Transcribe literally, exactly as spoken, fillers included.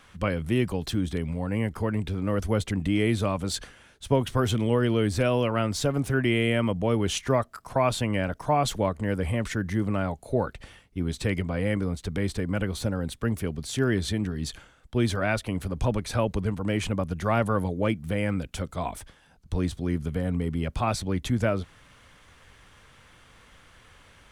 by a vehicle Tuesday morning, according to the Northwestern D A's office. Spokesperson Lori Loisel, around seven thirty a.m., a boy was struck crossing at a crosswalk near the Hampshire Juvenile Court. He was taken by ambulance to Bay State Medical Center in Springfield with serious injuries. Police are asking for the public's help with information about the driver of a white van that took off. The police believe the van may be a possibly two thousand